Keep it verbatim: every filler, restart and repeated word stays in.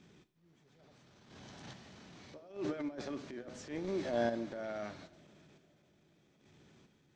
Well, myself, Kirat Singh, and uh,